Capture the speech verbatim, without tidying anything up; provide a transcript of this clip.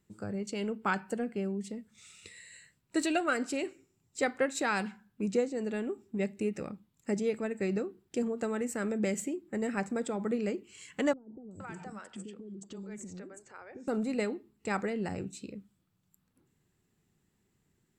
કરે છે, એનું પાત્ર કેવું છે. તો ચલો વાંચીએ ચેપ્ટર ચાર વિજયચંદ્રનું વ્યક્તિત્વ. હજી એકવાર કહી દઉં કે હું તમારી સામે બેસી અને હાથમાં ચોપડી લઈ અને વાર્તા વાંચું છું. જો કોઈ ડિસ્ટર્બન્સ આવે સમજી લેવું કે આપણે લાઈવ છીએ.